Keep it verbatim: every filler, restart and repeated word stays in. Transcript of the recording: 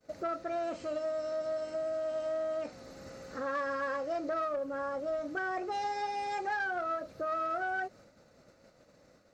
Copreșe, avem dom, avem bărbe, noci,